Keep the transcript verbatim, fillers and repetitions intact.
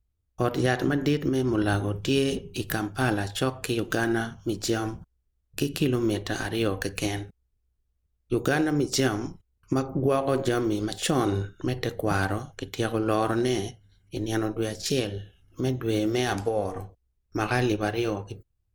Ot yat madit me mulago tye i Kampala cok ki Uganda Museum ki kilomita aryo keken. Uganda Museum ma gwoko jami macon me tekwaro kityeko lorone i nino dwe acel me dwe me aboro maka alip aryo